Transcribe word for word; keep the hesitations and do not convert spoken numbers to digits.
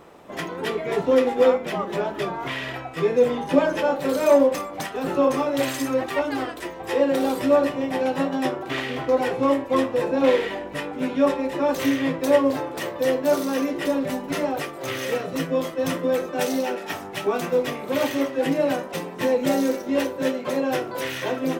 Porque soy buen vigilante. Desde mi puerta te veo, ya asomada en tu ventana. Eres la flor que engalana mi corazón con deseo. Y yo que casi me creo tener la dicha algún día, y así contento estaría. Cuando en mis brazos te viera, sería yo quien te dijera, dame un